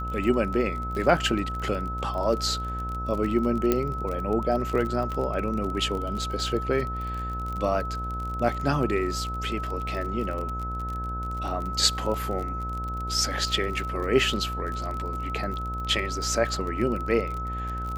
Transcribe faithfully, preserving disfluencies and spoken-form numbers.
a human being. They've actually cloned parts of a human being, or an organ, for example. I don't know which organ specifically, but like nowadays, people can, you know, um, just perform sex change operations, for example. You can change the sex of a human being.